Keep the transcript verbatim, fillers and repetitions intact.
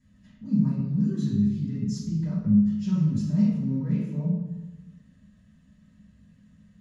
We might lose it if he didn't speak up and show he was thankful and grateful.